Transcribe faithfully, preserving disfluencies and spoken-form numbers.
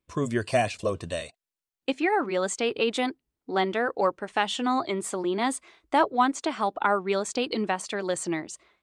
Prove your cash flow today. If you're a real estate agent, lender, or professional in Salinas that wants to help our real estate investor listeners,